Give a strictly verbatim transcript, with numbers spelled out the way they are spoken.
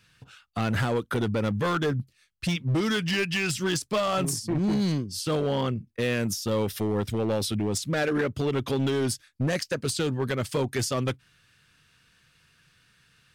on how it could have been averted, Pete Buttigieg's response, mm. so on and so forth. We'll also do a smattering of political news. Next episode, we're going to focus on the